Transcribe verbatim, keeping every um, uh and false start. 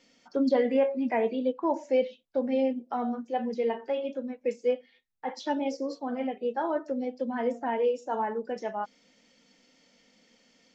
तुम जल्दी अपनी डायरी लिखो, फिर तुम्हें अ, मतलब मुझे लगता है कि तुम्हें फिर से अच्छा महसूस होने लगेगा और तुम्हें तुम्हारे सारे सवालों का जवाब